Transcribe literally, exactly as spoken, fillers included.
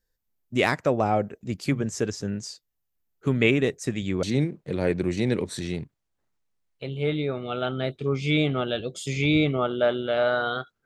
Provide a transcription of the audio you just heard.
The act allowed the Cuban citizens who made it to the U S الهيدروجين الهيدروجين الأكسجين الهيليوم ولا النيتروجين ولا الأكسجين ولا ال